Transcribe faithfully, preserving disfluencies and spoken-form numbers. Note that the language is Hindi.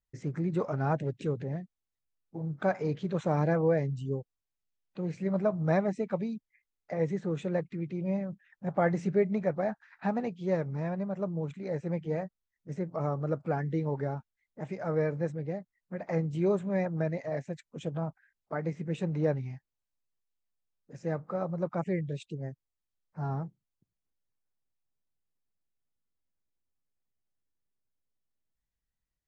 बेसिकली जो अनाथ बच्चे होते हैं उनका एक ही तो सहारा है, वो है एनजीओ। तो इसलिए मतलब मैं वैसे कभी ऐसी सोशल एक्टिविटी में मैं पार्टिसिपेट नहीं कर पाया। हाँ मैंने किया है, मैंने मतलब मोस्टली ऐसे में किया है, जैसे अ, मतलब प्लांटिंग हो गया या फिर अवेयरनेस में गया है। बट एनजीओ में मैंने ऐसा कुछ अपना पार्टिसिपेशन दिया नहीं है। जैसे आपका मतलब काफी इंटरेस्टिंग है। हाँ।